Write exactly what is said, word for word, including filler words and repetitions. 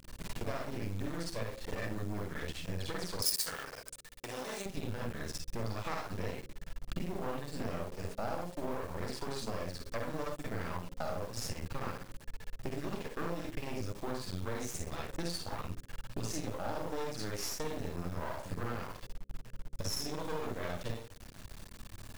Without needing due respect to Edward Woodbridge and his racehorse experiments, in the late eighteen hundreds, there was a hot debate. People wanted to know if Battle four or racehorse legs would ever left the ground all at the same time. If you look at early paintings of horses racing like this one, you'll see that all the legs are extended when they're off the ground. A single photograph taken